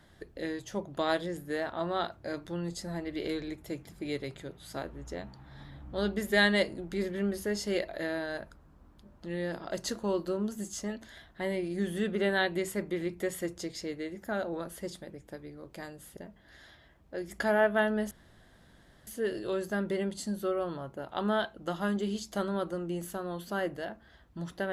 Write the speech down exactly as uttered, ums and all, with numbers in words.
e, çok barizdi ama e, bunun için hani bir evlilik teklifi gerekiyordu sadece. Onu biz yani birbirimize şey e, e, açık olduğumuz için hani yüzüğü bile neredeyse birlikte seçecek şey dedik ama seçmedik tabii ki o kendisi. E, Karar vermesi o yüzden benim için zor olmadı. Ama daha önce hiç tanımadığım bir insan olsaydı muhtemelen